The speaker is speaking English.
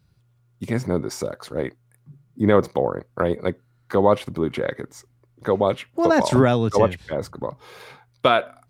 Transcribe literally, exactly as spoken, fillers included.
you guys know this sucks, right? You know it's boring, right? Like, go watch the Blue Jackets. Go watch Well, football. That's relative. Go watch basketball. But